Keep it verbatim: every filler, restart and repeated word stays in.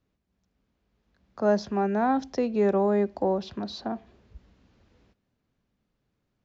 космонавты герои космоса